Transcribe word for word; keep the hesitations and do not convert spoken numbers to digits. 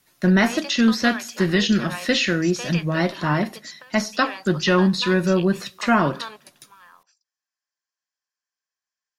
The Massachusetts Division of Fisheries and Wildlife has stocked the Jones River with trout.